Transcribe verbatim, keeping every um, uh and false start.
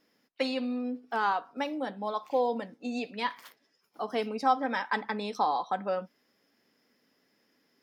ธีมเอ่อแม่งเหมือนโมร็อกโกเหมือนอียิปต์เงี้ยโอเคมึงชอบใช่ไหมอันอันนี้ขอคอนเฟิร์ม